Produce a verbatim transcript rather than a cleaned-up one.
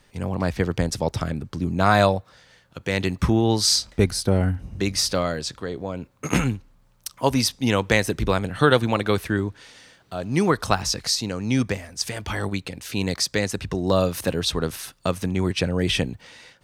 You know, one of my favorite bands of all time, the Blue Nile, Abandoned Pools. Big Star. Big Star is a great one. All these, you know, bands that people haven't heard of, we want to go through. Uh, newer classics, you know, new bands, Vampire Weekend, Phoenix, bands that people love that are sort of of the newer generation.